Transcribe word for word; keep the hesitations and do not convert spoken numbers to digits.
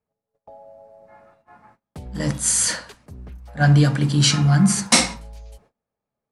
Let's run the application once.